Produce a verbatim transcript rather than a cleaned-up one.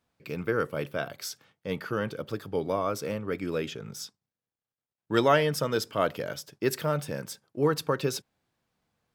and verified facts, and current applicable laws and regulations. Reliance on this podcast, its contents, or its participation